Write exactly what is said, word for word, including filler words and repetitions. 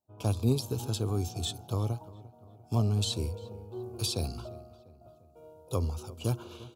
Κανείς δεν θα σε βοηθήσει τώρα, μόνο εσύ, εσένα. Το μάθα πια